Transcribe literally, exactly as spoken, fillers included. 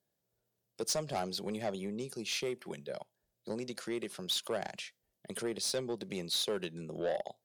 But sometimes, when you have a uniquely shaped window, you'll need to create it from scratch, and create a symbol to be inserted in the wall.